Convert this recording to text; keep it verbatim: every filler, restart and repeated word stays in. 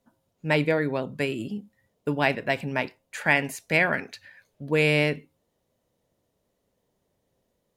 may very well be the way that they can make transparent where